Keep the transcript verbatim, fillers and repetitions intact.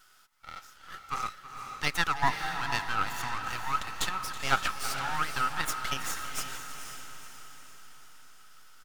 But they did a lot more with it than I thought they would. In terms of the actual story, there are bits and pieces